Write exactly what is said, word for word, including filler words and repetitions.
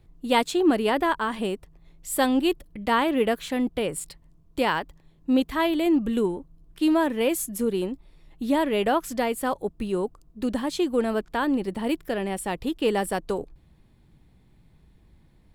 याची मर्यादा आहेत संगीत डाय रिडक्शन टेस्ट त्यात मिथाइलेन ब्लू किंवा रेसझुरिन ह्या रेडॉक्स डायचा उपयोग दुधाची गुणवत्ता निर्धारित करण्यासाठी केला जातो.